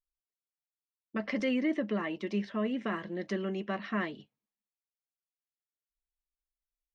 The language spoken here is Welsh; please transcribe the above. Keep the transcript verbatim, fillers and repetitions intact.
Mae Cadeirydd y Blaid wedi rhoi ei farn y dylwn i barhau.